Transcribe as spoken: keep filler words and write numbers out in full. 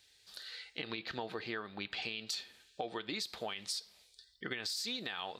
and we come over here and we paint over these points, you're going to see now